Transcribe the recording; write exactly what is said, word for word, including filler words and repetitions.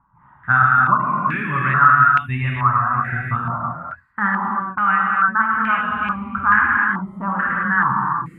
Um, what do you do around the M I A tree funding? Um, so I make a lot of class and sell it at